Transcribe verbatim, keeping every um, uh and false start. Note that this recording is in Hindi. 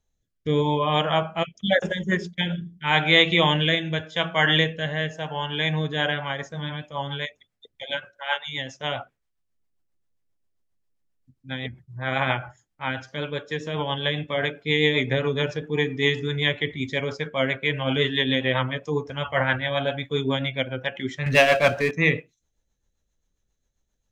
तो और अब अब तो ऐसा सिस्टम आ गया है कि ऑनलाइन बच्चा पढ़ लेता है, सब ऑनलाइन हो जा रहा है। हमारे समय में तो ऑनलाइन गलत था नहीं ऐसा। नहीं। हाँ। आजकल बच्चे सब ऑनलाइन पढ़ के इधर उधर से पूरे देश दुनिया के टीचरों से पढ़ के नॉलेज ले ले रहे। हमें तो उतना पढ़ाने वाला भी कोई हुआ नहीं करता था, ट्यूशन जाया करते थे।